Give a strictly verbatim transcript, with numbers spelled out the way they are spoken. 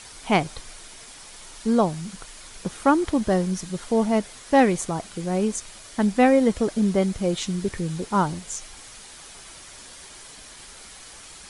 Head. Long, the frontal bones of the forehead very slightly raised, and very little indentation between the eyes.